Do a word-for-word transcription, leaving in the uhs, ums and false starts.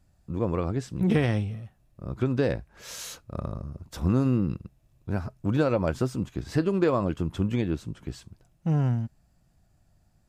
누가 뭐라고 하겠습니까? 예, 예. 어, 그런데 어, 저는 그냥 우리나라 말 썼으면 좋겠어요. 세종대왕을 좀 존중해 줬으면 좋겠습니다. 음.